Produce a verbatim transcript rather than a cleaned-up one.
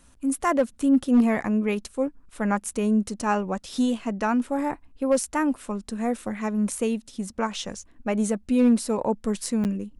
Instead of thinking her ungrateful for not staying to tell what he had done for her, he was thankful to her for having saved his blushes by disappearing so opportunely.